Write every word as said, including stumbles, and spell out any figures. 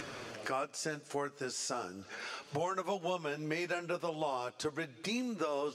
God sent forth his Son, born of a woman, made under the law, to redeem those